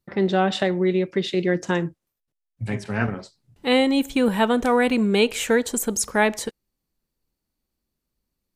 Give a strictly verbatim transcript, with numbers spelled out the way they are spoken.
And Josh, I really appreciate your time. Thanks for having us. And if you haven't already, make sure to subscribe to